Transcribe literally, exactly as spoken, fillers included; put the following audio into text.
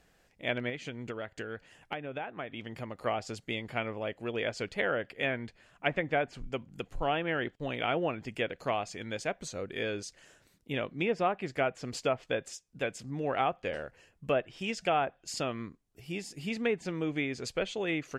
animation director, I know that might even come across as being kind of like really esoteric. And I think that's the the primary point I wanted to get across in this episode is, you know, Miyazaki's got some stuff that's that's more out there, but he's got some he's he's made some movies, especially for